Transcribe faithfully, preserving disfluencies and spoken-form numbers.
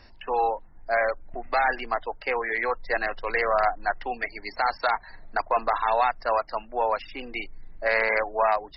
to Uh, kubali matokeo yoyote yanayotolewa na tume hivi sasa, na kwamba hawata watambua washindi uh, wa